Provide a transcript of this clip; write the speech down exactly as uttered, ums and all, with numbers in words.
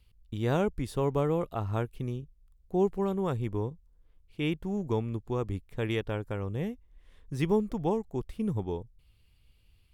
ইয়াৰ পিছৰবাৰৰ আহাৰখিনি ক'ৰ পৰানো আহিব সেইটোও গম নোপোৱা ভিক্ষাৰী এটাৰ কাৰণে জীৱনটো বৰ কঠিন হ'ব।